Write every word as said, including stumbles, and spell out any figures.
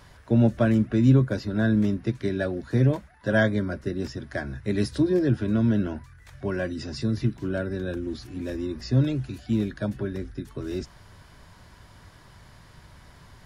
como para impedir ocasionalmente que el agujero trague materia cercana. El estudio del fenómeno polarización circular de la luz y la dirección en que gira el campo eléctrico de este